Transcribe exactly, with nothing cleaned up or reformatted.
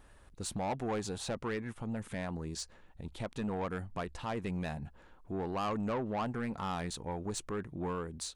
The small boys are separated from their families and kept in order by tithing men, who allowed no wandering eyes or whispered words.